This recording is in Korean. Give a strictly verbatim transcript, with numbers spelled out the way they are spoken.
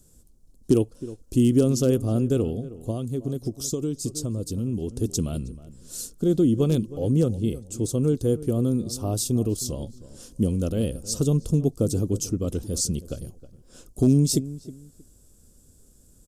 비록 비변사의 반대로 광해군의 국서를 지참하지는 못했지만 그래도 이번엔 엄연히 조선을 대표하는 사신으로서 명나라에 사전 통보까지 하고 출발을 했으니까요. 공식